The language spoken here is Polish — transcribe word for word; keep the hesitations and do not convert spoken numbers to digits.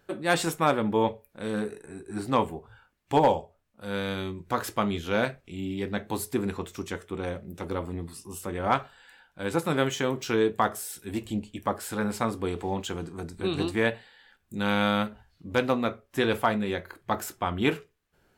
Ja się zastanawiam, bo yy, znowu, po yy, Pax Pamirze i jednak pozytywnych odczuciach, które ta gra w nim zostawiała, yy, zastanawiam się, czy Pax Viking i Pax Renaissance, bo je połączę we, we, we, mm-hmm. we dwie, yy, będą na tyle fajne jak Pax Pamir,